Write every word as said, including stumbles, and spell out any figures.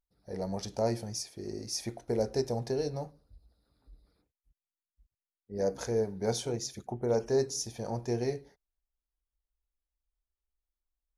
Ah, il a mangé tarif, hein, il s'est fait, il s'est fait couper la tête et enterrer, non? Et après, bien sûr, il s'est fait couper la tête, il s'est fait enterrer.